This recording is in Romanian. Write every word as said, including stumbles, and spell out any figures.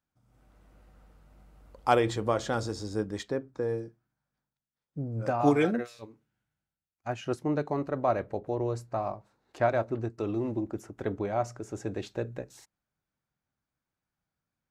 Are ceva șanse să se deștepte da, curând? Aș răspunde cu o întrebare. Poporul ăsta chiar e atât de tălâmb încât să trebuiască să se deștepte?